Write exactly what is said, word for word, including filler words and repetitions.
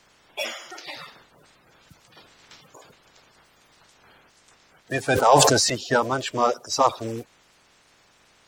Mir fällt auf, dass ich ja manchmal Sachen